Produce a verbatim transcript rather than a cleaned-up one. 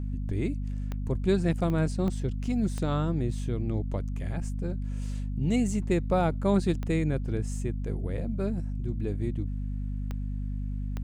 I P. Pour plus d'informations sur qui nous sommes et sur nos podcasts, n'hésitez pas à consulter notre site web w w w point